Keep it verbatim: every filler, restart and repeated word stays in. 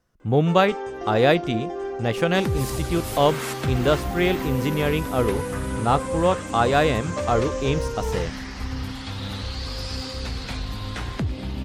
মুম্বাইত IIT, national institute of industrial engineering আৰু নাগপুৰত IIM আৰু এইমছ আছে।